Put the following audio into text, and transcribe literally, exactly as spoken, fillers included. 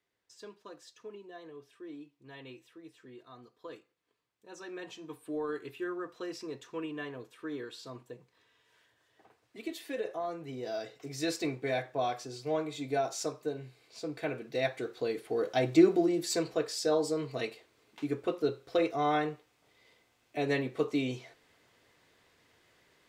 Simplex twenty-nine oh three nine eight three three on the plate. As I mentioned before, if you're replacing a twenty-nine oh three or something, you could fit it on the uh, existing back box as long as you got something, some kind of adapter plate for it. I do believe Simplex sells them. Like, you could put the plate on, and then you put the